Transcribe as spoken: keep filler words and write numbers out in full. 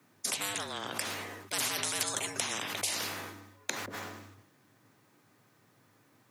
catalog, but had little impact.